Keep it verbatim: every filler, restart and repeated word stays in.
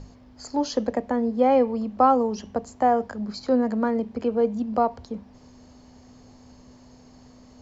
слушай братан я его ебало уже подставил как бы все нормально переводи бабки